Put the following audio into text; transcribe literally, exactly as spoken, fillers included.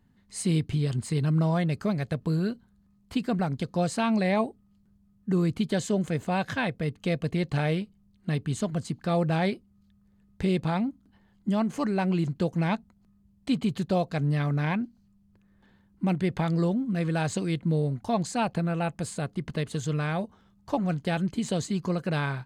เซเพียนเสน้ำน้อยในแขวงอัตตปือที่กำลังจะก่อสร้างแล้วโดยที่จะส่งไฟฟ้าค่ายไปแก่ประเทศไทยในปีสองพันสิบเก้าได้เพพังย้อนฝนลังลินตกหนักที่ติดต่อกันยาวนานมันไปพังลงในเวลา ยี่สิบเอ็ดโมงของสาธารณรัฐประชาธิปไตยประชาชนลาวของวันจันทร์ที่ยี่สิบสี่กรกฎาคม